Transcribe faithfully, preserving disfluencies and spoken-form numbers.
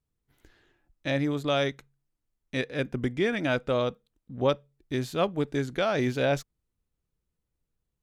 And he was like, at the beginning, I thought, what is up with this guy? He's asking